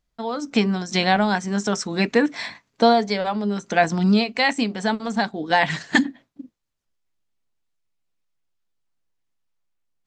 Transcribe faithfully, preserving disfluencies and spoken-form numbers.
Juegos que nos llegaron así nuestros juguetes, todas llevamos nuestras muñecas y empezamos a jugar.